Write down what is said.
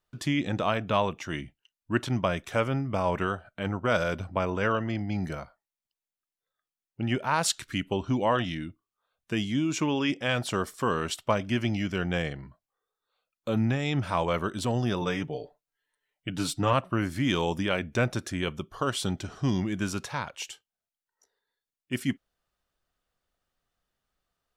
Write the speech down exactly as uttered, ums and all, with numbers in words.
and Idolatry, written by Kevin Bowder and read by Laramie Minga. When you ask people who are you, they usually answer first by giving you their name. A name, however, is only a label. It does not reveal the identity of the person to whom it is attached. If you